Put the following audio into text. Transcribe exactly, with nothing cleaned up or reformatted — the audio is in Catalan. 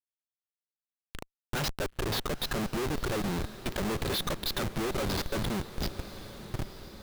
Ha estat tres cops campió d'Ucraïna i també tres cops campió dels Estats Units.